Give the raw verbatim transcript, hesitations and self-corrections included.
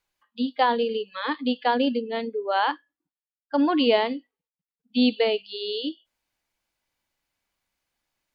dikali lima dikali dengan dua, kemudian dibagi